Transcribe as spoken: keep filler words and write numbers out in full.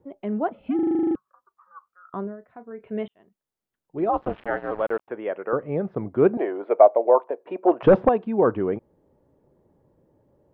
and what hinders on the Recovery Commission. We also share your letters to the editor and some good news about the work that people just like you are doing